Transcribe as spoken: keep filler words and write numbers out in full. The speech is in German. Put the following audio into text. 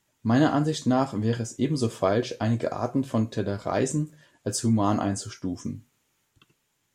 Meiner Ansicht nach wäre es ebenso falsch, einige Arten von Tellereisen als human einzustufen.